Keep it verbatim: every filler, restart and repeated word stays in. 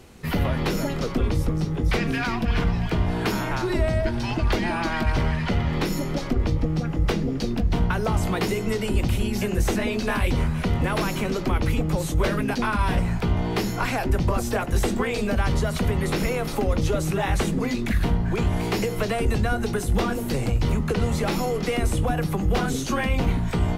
I lost my dignity and keys in the same night. Now I can't look my people square in the eye. I had to bust out the screen that I just finished paying for just last week. week. If it ain't another, it's one thing. You could lose your whole damn sweater from one string.